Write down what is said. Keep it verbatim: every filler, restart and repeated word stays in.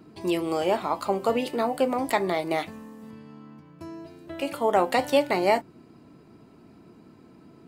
Nhiều người á, họ không có biết nấu cái món canh này nè. Cái khô đầu cá chép này á,